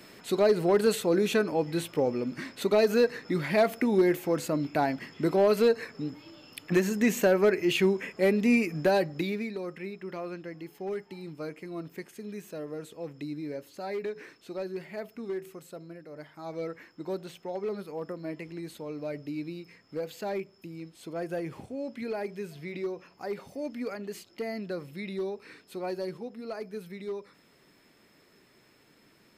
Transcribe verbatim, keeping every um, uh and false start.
So guys, what is the solution of this problem? So guys, uh, you have to wait for some time, because uh, this is the server issue, and the the D V Lottery twenty twenty-four team working on fixing the servers of D V website. So guys, you have to wait for some minute or an hour, because this problem is automatically solved by D V website team. So guys, I hope you like this video. I hope you understand the video. So guys, I hope you like this video.